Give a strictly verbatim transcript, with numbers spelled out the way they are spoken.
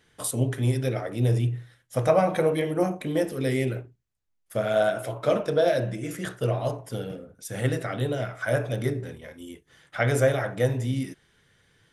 شخص ممكن يقدر العجينه دي. فطبعا كانوا بيعملوها بكميات قليله. ففكرت بقى قد ايه في اختراعات آه، سهلت علينا حياتنا جدا يعني. حاجه زي العجان دي